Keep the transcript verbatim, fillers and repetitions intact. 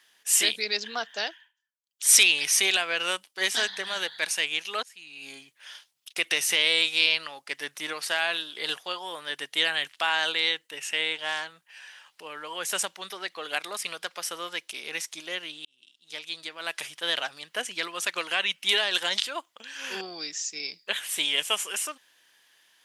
Sí. ¿Prefieres matar? Sí, sí, la verdad, ese tema de perseguirlos y que te ceguen o que te tiren, o sea, el, el juego donde te tiran el pallet, te cegan, o luego estás a punto de colgarlos y no te ha pasado de que eres killer y, y alguien lleva la cajita de herramientas y ya lo vas a colgar y tira el gancho. Uy, sí. Sí, eso, eso